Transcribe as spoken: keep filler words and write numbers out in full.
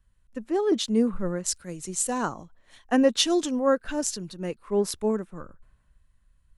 The village knew her as Crazy Sal, and the children were accustomed to make cruel sport of her.